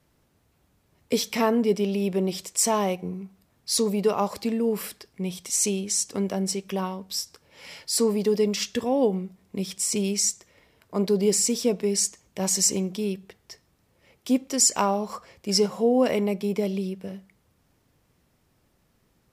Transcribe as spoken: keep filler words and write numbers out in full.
Ich kann dir die Liebe nicht zeigen, so wie du auch die Luft nicht siehst und an sie glaubst, so wie du den Strom nicht siehst und du dir sicher bist, dass es ihn gibt, gibt es auch diese hohe Energie der Liebe.